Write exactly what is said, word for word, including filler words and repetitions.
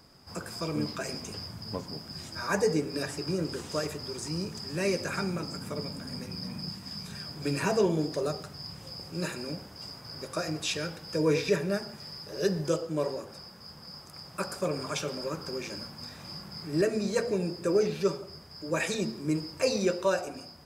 أكثر من قائمتين. مظبوط. عدد الناخبين بالطائفة الدرزية لا يتحمل أكثر من قائمتين. من هذا المنطلق نحن بقائمة الشاب توجهنا عدة مرات، أكثر من عشر مرات توجهنا. لم يكن توجه وحيد من أي قائمة